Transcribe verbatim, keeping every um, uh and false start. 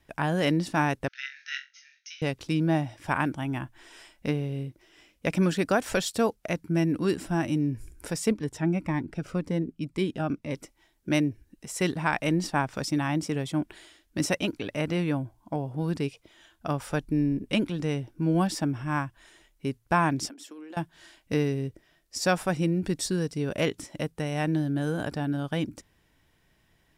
eget ansvar, at der bliver de her klimaforandringer. Øh, jeg kan måske godt forstå, at man ud fra en forsimplet tankegang kan få den idé om, at man selv har ansvar for sin egen situation. Men så enkelt er det jo overhovedet ikke. Og for den enkelte mor, som har et barn, som sulter, øh, så for hende betyder det jo alt, at der er noget mad, og der er noget rent.